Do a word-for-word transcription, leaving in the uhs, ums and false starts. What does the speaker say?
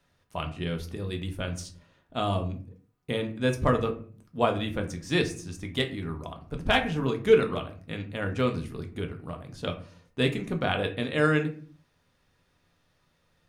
Fangio, Staley defense. Um, and that's part of the why the defense exists, is to get you to run. But the Packers are really good at running, and Aaron Jones is really good at running. So they can combat it. And Aaron,